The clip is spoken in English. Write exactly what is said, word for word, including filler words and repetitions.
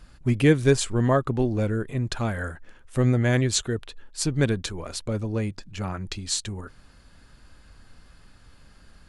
We give this remarkable letter entire from the manuscript submitted to us by the late John T. Stewart.